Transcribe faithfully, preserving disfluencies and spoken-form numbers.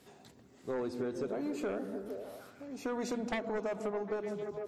The Holy Spirit said, are you sure? Are you sure we shouldn't talk about that for a little bit?